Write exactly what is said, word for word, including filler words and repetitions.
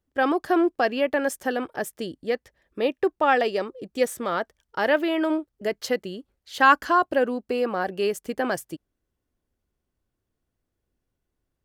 प्रमुखं पर्यटनस्थलम् अस्ति यत् मेट्टुपाळयम् इत्यस्मात् अरवेणुं गच्छति शाखाप्ररूपे मार्गे स्थितम् अस्ति।